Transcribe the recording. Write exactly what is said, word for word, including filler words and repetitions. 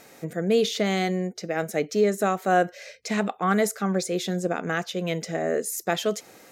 information, to bounce ideas off of, to have honest conversations about matching into specialty.